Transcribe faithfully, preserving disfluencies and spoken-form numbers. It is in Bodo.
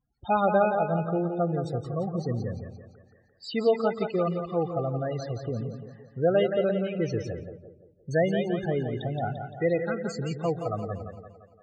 फाहादा आगानखौ थावनि सावथुनाव होजेनदों। शिव कार्तिकेयन फाव खालामनाय सावथुन वेलाइकरननि गेजेरजों, जायनि उल्थायै बिथाङा बेरेखा गोसोनि फाव खालामदों।